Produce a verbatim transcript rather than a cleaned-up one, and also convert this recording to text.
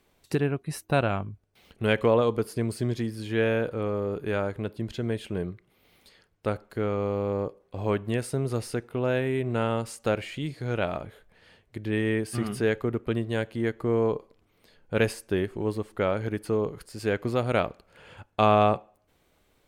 čtyři roky stará. No jako ale obecně musím říct, že uh, já jak nad tím přemýšlím, tak uh, hodně jsem zaseklej na starších hrách, kdy si hmm. chci jako doplnit nějaký jako resty v uvozovkách, hry, co chci si jako zahrát. A